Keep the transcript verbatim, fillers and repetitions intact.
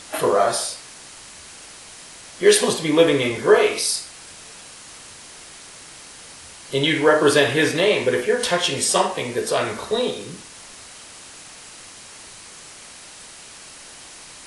for us. You're supposed to be living in grace. And you'd represent His name. But if you're touching something that's unclean,